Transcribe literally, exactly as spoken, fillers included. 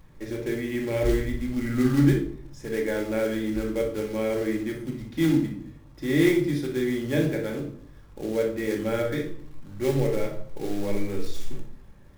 e so tawi maaroji ɗi ɓuri lollude Sénégal naaɓe ina mbadda maaro e ndeffuji kewɗi teeŋti so tawi ñanka tan o wadde maafe domoɗa o walla su